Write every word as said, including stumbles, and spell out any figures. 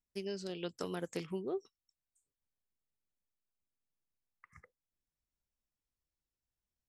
Digo, solo tomarte el jugo.